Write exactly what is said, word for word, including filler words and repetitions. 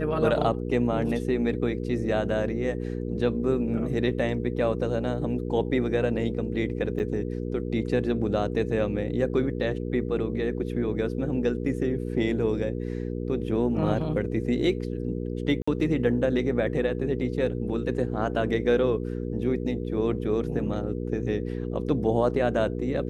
वाला पर बहुत। आपके मारने से मेरे को एक चीज़ याद आ रही है। जब हाँ मेरे टाइम पे क्या होता था ना, हम कॉपी वगैरह नहीं कंप्लीट करते थे, तो टीचर जब बुलाते थे हमें, या कोई भी टेस्ट पेपर हो गया या कुछ भी हो गया, उसमें हम गलती से फेल हो गए, तो जो हाँ मार हाँ पड़ती थी, एक स्टिक होती थी, डंडा लेके बैठे रहते थे टीचर, बोलते थे हाथ आगे करो, जो इतनी जोर जोर से हाँ। मारते थे। अब तो बहुत याद आती है। अब